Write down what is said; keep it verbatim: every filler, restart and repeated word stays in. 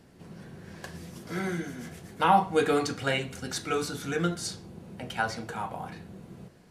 Now we're going to play with explosive filaments and calcium carbide.